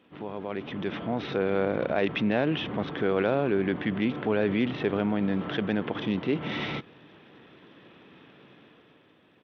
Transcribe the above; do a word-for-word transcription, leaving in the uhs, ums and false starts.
Pour avoir l'équipe de France euh, à Épinal, je pense que voilà, le, le public pour la ville, c'est vraiment une, une très bonne opportunité.